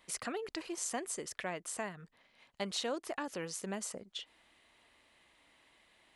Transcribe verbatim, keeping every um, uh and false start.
"He's coming to his senses," cried Sam, and showed the others the message.